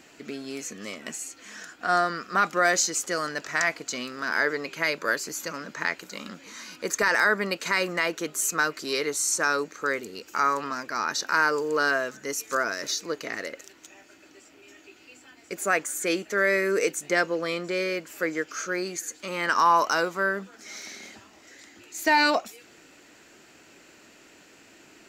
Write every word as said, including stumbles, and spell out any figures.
to be using this. Um, my brush is still in the packaging. My Urban Decay brush is still in the packaging. It's got Urban Decay Naked Smoky. It is so pretty. Oh my gosh. I love this brush. Look at it. It's like see-through. It's double-ended for your crease and all over. So,